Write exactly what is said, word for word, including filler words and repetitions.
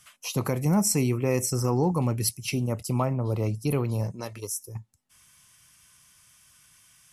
что координация является залогом обеспечения оптимального реагирования на бедствия.